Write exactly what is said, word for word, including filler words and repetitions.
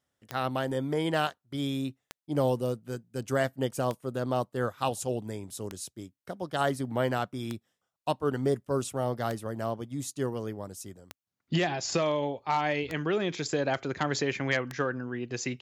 the combine that may not be, you know, the, the, the draft nicks out for them out there, household names, so to speak. A couple guys who might not be upper to mid first round guys right now, but you still really want to see them. Yeah, so I am really interested after the conversation we had with Jordan Reed to see